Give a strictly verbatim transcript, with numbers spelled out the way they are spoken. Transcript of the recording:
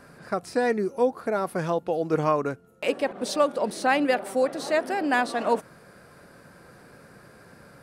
gaat zij nu ook graven helpen onderhouden. Ik heb besloten om zijn werk voor te zetten na zijn over.